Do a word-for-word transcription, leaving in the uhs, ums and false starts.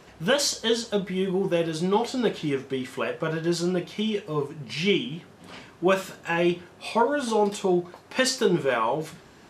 This is a bugle that is not in the key of B flat, but it is in the key of G, with a horizontal piston valve